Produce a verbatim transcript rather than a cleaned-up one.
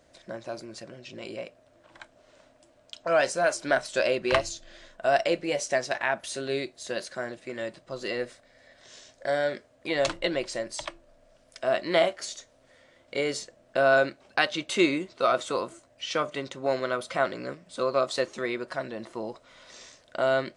nine thousand seven hundred eighty-eight. Alright, so that's maths to A B S. Uh, A B S stands for absolute, so it's kind of, you know, the positive. Um, you know, it makes sense. Uh, next is um, actually two that I've sort of shoved into one when I was counting them. So although I've said three, we're kind of in four. Um,